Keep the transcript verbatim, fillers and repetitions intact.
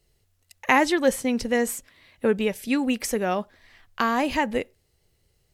As you're listening to this, it would be a few weeks ago, I had the